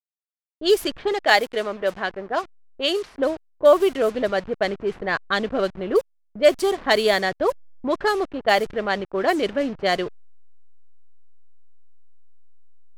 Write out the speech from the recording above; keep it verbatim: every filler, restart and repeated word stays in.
ఈ శిక్షణ కార్యక్రమంలో భాగంగా ఎయిమ్స్లో కోవిడ్ రోగుల మధ్య పనిచేసిన అనుభవజ్ఞులు జజ్జర్ హరియాణతో ముఖాముఖి కార్యక్రమాన్ని కూడా నిర్వహించారు.